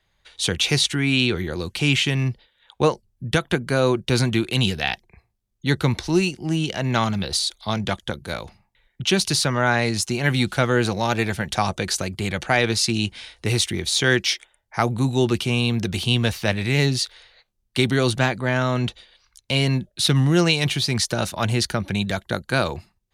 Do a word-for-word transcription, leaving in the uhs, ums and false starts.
search history, or your location. Well, DuckDuckGo doesn't do any of that. You're completely anonymous on DuckDuckGo. Just to summarize, the interview covers a lot of different topics like data privacy, the history of search, how Google became the behemoth that it is, Gabriel's background, and some really interesting stuff on his company, DuckDuckGo.